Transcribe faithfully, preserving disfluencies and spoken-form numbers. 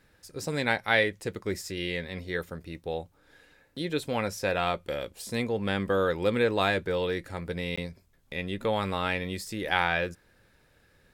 Something I, I typically see and, and hear from people. You just want to set up a single member, limited liability company, and you go online and you see ads.